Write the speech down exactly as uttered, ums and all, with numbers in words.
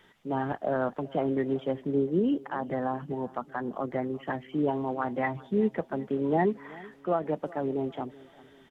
Nah, uh, Pemca Indonesia sendiri adalah merupakan organisasi yang mewadahi kepentingan keluarga perkawinan campur